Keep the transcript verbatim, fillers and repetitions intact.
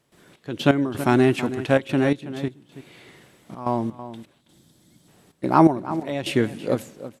Consumer Financial Protection Agency. Um, and I want to ask you a, a, a